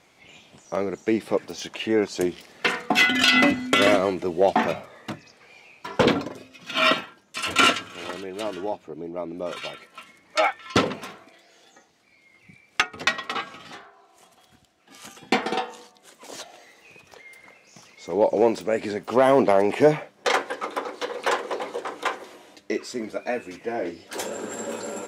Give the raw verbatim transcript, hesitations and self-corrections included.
I'm going to beef up the security around the whopper. I mean around the whopper, I mean around the motorbike. So what I want to make is a ground anchor. It seems that every day